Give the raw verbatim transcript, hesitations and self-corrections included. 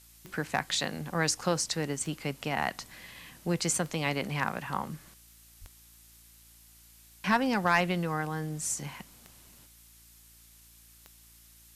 perfection, or as close to it as he could get, which is something I didn't have at home. Having arrived in New Orleans,